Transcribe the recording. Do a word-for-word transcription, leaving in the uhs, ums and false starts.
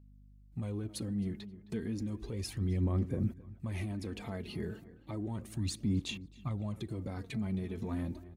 My lips are mute. There is no place for me among them. My hands are tied here. I want free speech. I want to go back to my native land.